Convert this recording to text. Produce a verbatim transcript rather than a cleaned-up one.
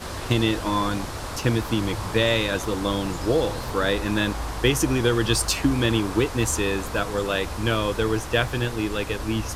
pin it on Timothy McVeigh as the lone wolf, right? And then basically there were just too many witnesses that were like, no, there was definitely like at least